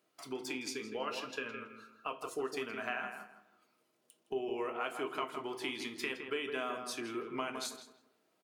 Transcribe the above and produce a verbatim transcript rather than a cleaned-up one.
comfortable teasing Washington up to fourteen and a half. Or I feel comfortable teasing Tampa Bay down to minus